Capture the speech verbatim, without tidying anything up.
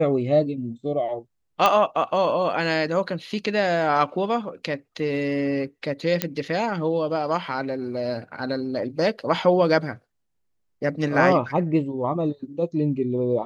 ويهاجم بسرعة. اه اه اه اه اه انا ده هو كان في كده كورة كانت آه، كانت هي في الدفاع، هو بقى راح على ال على ال- الباك، راح هو جابها يا ابن اه اللعيبة. حجز وعمل التاكلينج اللي